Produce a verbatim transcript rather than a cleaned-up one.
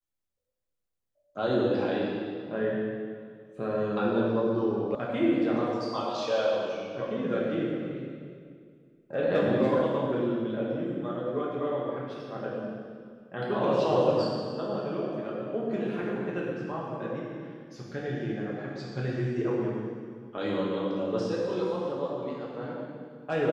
أيوه دي حقيقة. أيوه. ف عندك برضه أكيد يا تقدر عم. تسمع للشاعر وتشوف أكيد، أكيد، أكيد. أنت آآ ال مقارنةً بال بالقديم، ما أنا دلوقتي بقى ما باحبش أسمع القديم. يعني كنت خلاص باسمعه خالص. زمان، إنما دلوقتي لأ. ممكن الحاجة الوحيدة اللي باسمعها في القديم سُكّان الليل، أنا باحب سُكّان الليل دي أوي، أوي. أيوه جامدة، بس هي كل فترة بقى وليها فاهم؟ أيوه.